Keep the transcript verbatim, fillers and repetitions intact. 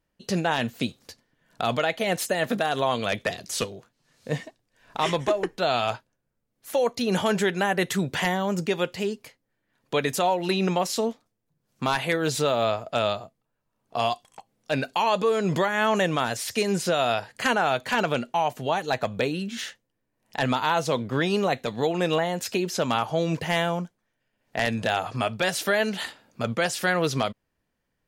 eight to nine feet. Uh, but I can't stand for that long like that, so... I'm about, uh, one thousand four hundred ninety-two pounds, give or take. But it's all lean muscle. My hair's, uh, uh, uh, an auburn brown, and my skin's, uh, kinda, kind of an off-white, like a beige. And my eyes are green, like the rolling landscapes of my hometown. And, uh, my best friend, my best friend was my...